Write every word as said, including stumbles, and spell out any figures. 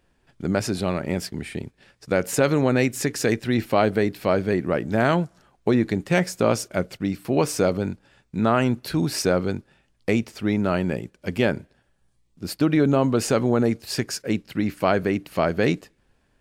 the message on our answering machine. So that's seven one eight, six eight three, five eight five eight right now, or you can text us at three four seven, nine two seven, eight three nine eight. Again, the studio number is seven one eight, six eight three, five eight five eight.